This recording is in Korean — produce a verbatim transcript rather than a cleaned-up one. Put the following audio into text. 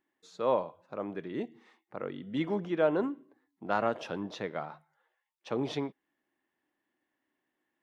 써 사람들이 바로 이 미국이라는 나라 전체가 정신